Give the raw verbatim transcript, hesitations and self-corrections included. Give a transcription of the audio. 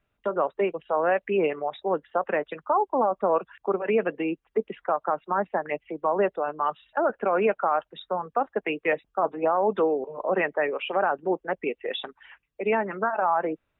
Sadalījuma tīkls L V pieejamo slodzes aprēķinu kalkulātoru, kur var ievadīt tipiskākās mājsaimniecībā lietojamās elektroiekārtas un paskatīties, kādu jaudu orientējošu varētu būt nepieciešama. Ir jāņem vērā arī